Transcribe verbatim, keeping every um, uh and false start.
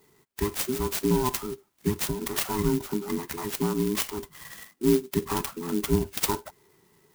Nationaltheater wird zur Unterscheidung von einer gleichnamigen Stadt wie Departamento Stadt